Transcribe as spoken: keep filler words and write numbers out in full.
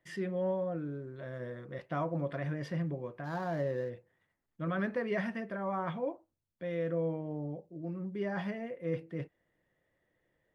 Hicimos el, eh, he estado como tres veces en Bogotá. Eh, normalmente viajes de trabajo, pero un viaje este,